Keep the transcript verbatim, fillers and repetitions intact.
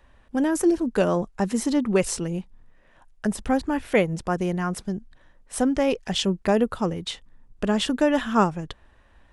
When I was a little girl, I visited Wesley and surprised my friends by the announcement, "Someday I shall go to college, but I shall go to Harvard."